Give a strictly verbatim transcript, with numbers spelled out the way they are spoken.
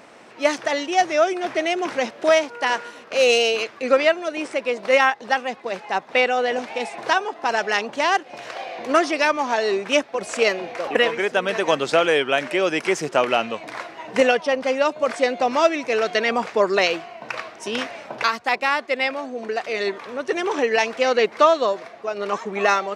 Y hasta el día de hoy no tenemos respuesta. Eh, el gobierno dice que da, da respuesta, pero de los que estamos para blanquear, no llegamos al diez por ciento. Y concretamente, cuando se habla de blanqueo, ¿de qué se está hablando? Del ochenta y dos por ciento móvil, que lo tenemos por ley, ¿sí? Hasta acá tenemos un, el, no tenemos el blanqueo de todo cuando nos jubilamos.